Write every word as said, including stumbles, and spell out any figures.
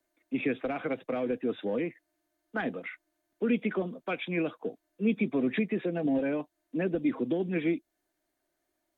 Jih je strah razpravljati o svojih? Najbrž. Politikom pač ni lahko. Niti poročiti se ne morejo, ne da bi hudobneži